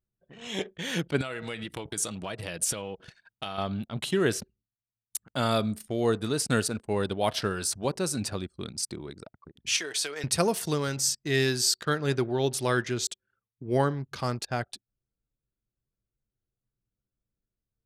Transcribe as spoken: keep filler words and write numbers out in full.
But now you're mainly focused on Whitehead. So um, I'm curious, um, for the listeners and for the watchers, what does IntelliFluence do exactly? Sure. So IntelliFluence is currently the world's largest warm contact